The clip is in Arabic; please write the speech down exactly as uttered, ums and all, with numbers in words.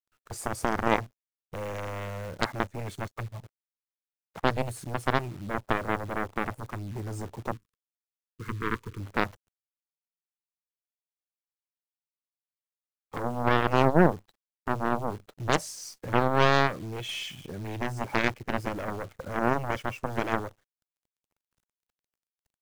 قصة مثلا آه، أحمد يونس مثلا. أحمد يونس مثلا ده بتاع الرعب ده لو تعرفه، كان بينزل كتب، بحب أقرا الكتب بتاعته. هو موجود هو موجود بس هو مش بينزل حاجات كتير زي الأول، هو مش مشهور زي الأول.